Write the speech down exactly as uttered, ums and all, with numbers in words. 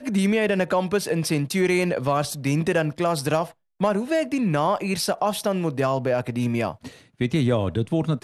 Akademia het dan 'n kampus in Centurion waar studente dan klas draf, maar hoe werk die na-uurse afstandmodel by Akademia? Weet jy, ja, dit word